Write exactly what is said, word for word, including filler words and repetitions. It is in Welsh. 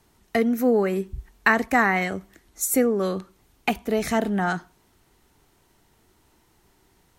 Yn fwy, ar gael, sylw, edrych arno.